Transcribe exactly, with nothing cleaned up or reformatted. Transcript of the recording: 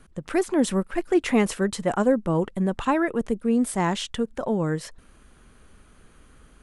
The prisoners were quickly transferred to the other boat, and the pirate with the green sash took the oars.